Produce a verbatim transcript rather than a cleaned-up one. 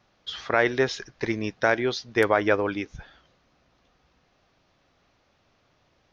Los Frailes Trinitarios de Valladolid.